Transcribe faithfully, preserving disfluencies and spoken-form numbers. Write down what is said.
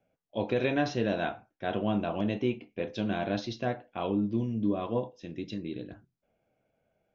Okerrena zera da, karguan dagoenetik, pertsona arrazistak ahuldunduago sentitzen direla.